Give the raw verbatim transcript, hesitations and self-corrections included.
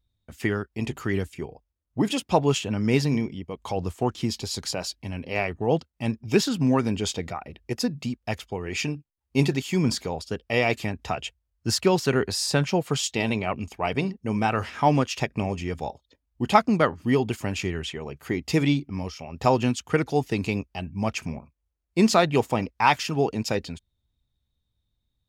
into creative fuel. We've just published an amazing new ebook called The Four Keys to Success in an A I World, and this is more than just a guide. It's a deep exploration into the human skills that A I can't touch, the skills that are essential for standing out and thriving, no matter how much technology evolves. We're talking about real differentiators here, like creativity, emotional intelligence, critical thinking, and much more. Inside, you'll find actionable insights and